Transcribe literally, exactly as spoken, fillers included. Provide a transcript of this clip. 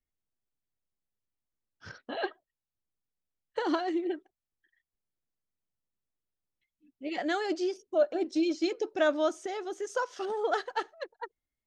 Ai, meu Não, eu dispo eu digito pra você, você só fala.